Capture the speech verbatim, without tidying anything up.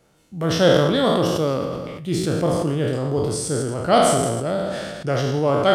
большая проблема, потому что если у тебя в портфолио нет работы с этой локацией, да, даже бывает так,